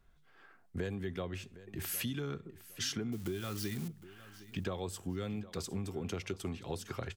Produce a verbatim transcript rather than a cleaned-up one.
werden wir, glaube ich, viele schlimme Bilder sehen, die daraus rühren, dass unsere Unterstützung nicht ausgereicht